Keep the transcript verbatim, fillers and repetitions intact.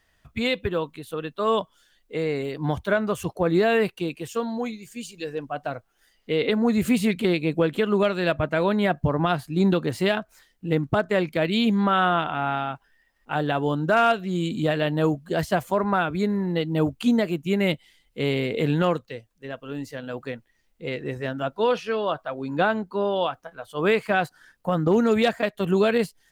pie, pero que sobre todo eh, mostrando sus cualidades que, que son muy difíciles de empatar. Eh, es muy difícil que, que cualquier lugar de la Patagonia, por más lindo que sea, le empate al carisma, a, a la bondad y, y a, la neu, a esa forma bien neuquina que tiene eh, el norte de la provincia de Neuquén. Eh, desde Andacollo hasta Huinganco, hasta Las Ovejas. Cuando uno viaja a estos lugares,